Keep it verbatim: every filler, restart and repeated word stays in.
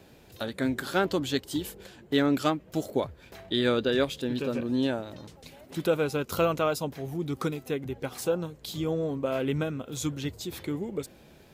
avec un grand objectif et un grand pourquoi. Et euh, d'ailleurs, je t'invite Andoni à... Tout à fait, ça va être très intéressant pour vous de connecter avec des personnes qui ont bah, les mêmes objectifs que vous.